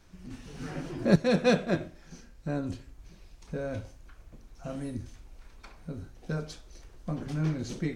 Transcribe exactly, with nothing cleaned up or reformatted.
And uh, I mean, that one can only speak